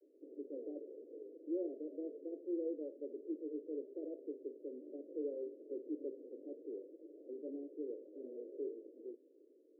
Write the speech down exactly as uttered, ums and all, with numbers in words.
Because that's, yeah, that, that, that's the way that, that the people who sort of set up the system, that's the way they keep it perpetual. It's immaculate, you know, it's, it's